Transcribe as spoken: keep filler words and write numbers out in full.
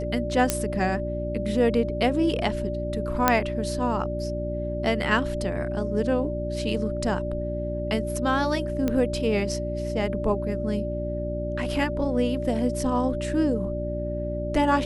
and Jessica exerted every effort to quiet her sobs, and after a little she looked up, and smiling through her tears, said brokenly, "I can't believe that it's all true, that I